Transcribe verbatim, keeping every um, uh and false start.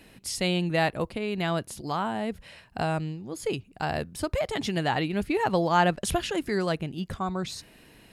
saying that, okay, now it's live. Um, we'll see. Uh, so pay attention to that. You know, if you have a lot of, especially if you're like an e-commerce